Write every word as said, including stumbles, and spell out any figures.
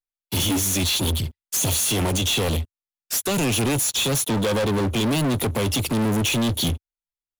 Язычники совсем одичали. Старый жрец часто уговаривал племянника пойти к нему в ученики.